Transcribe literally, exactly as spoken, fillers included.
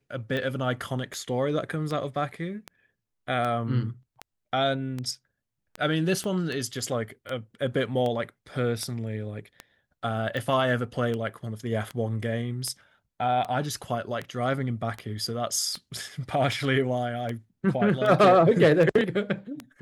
a bit of an iconic story that comes out of Baku. Um, mm. And I mean, this one is just like a, a bit more like personally, like uh, if I ever play like one of the F one games, uh, I just quite like driving in Baku. So that's partially why I quite like it. Okay, there we go.